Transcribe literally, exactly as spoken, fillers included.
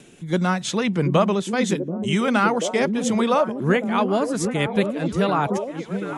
good night's sleep. And, Bubba, let's face it, you and I were skeptics, and we love it. Rick, I was a skeptic until I